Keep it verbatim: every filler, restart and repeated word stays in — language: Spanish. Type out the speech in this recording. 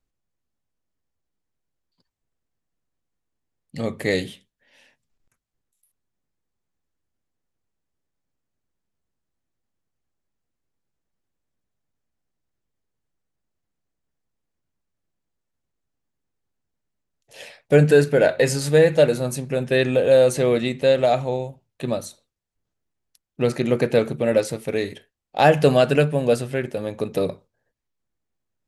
Ok. Pero entonces, espera, ¿esos vegetales son simplemente la, la cebollita, el ajo? ¿Qué más? Los que, lo que tengo que poner a sofreír. Ah, el tomate lo pongo a sofreír también con todo.